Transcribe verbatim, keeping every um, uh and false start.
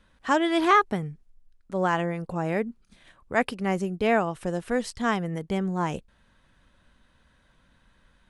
"How did it happen?" the latter inquired, recognizing Darrell for the first time in the dim light.